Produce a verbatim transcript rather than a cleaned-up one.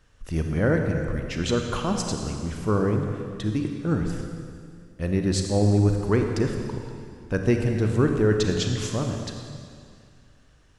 The American preachers are constantly referring to the earth, and it is only with great difficulty that they can divert their attention from it.